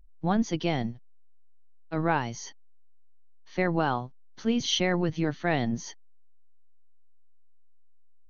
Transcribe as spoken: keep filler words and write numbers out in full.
Once again. Arise. Farewell, please share with your friends.